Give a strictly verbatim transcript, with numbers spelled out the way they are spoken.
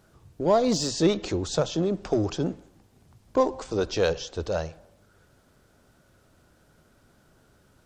Why is Ezekiel such an important book for the church today?